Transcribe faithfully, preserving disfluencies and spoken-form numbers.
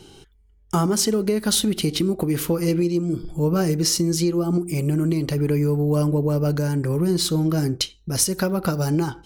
Amasiro g'e Kasubi kye kimu ku bifo ebirimu oba ebisinziirwamu ennono n'entabiro y'obuwangwa bw'Abaganda olw'ensonga nti Bassekabaka bana